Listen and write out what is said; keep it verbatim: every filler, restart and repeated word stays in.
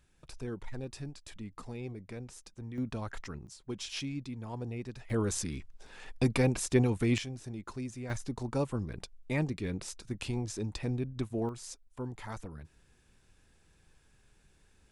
their penitent to declaim against the new doctrines, which she denominated heresy, against innovations in ecclesiastical government, and against the king's intended divorce from Catherine.